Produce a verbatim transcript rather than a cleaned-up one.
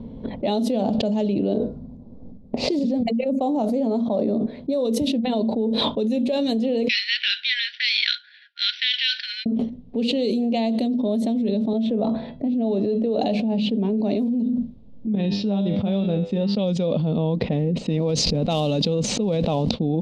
然后就要找他理论。事实证明这个方法非常的好用，因为我确实没有哭，我就专门就是感觉打辩论赛一样，呃，虽然这个可能不是应该跟朋友相处的一个方式吧，但是呢，我觉得对我来说还是蛮管用的。没事啊，你朋友能接受就很 OK。行，我学到了，就是思维导图